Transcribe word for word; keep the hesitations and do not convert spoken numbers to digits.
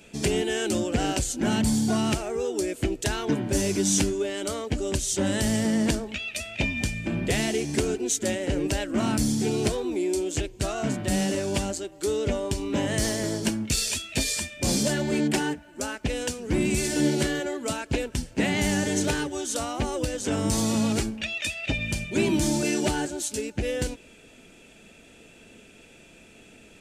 In an old house not far away from town with Peggy Sue and Uncle Sam. Daddy couldn't stand that rock and roll music, cause Daddy was a good old man. But when we got rockin', reelin' and a rockin', Daddy's light was always on. We knew he wasn't sleeping.